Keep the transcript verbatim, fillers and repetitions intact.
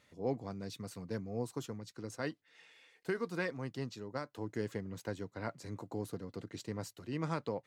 をご案内しますので、もう少しお待ちください。ということで、森健一郎が東京 エフエム のスタジオから全国放送でお届けしていますドリームハート。